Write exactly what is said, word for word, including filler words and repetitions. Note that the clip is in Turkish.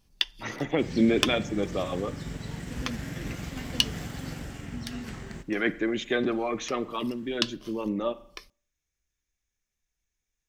Sünnetlersin hesabı. Yemek demişken de bu akşam karnım bir acıktı lan. Ne